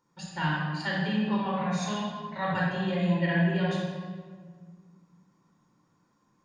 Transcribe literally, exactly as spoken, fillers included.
Està, sentint com el ressò repetia i engrandia els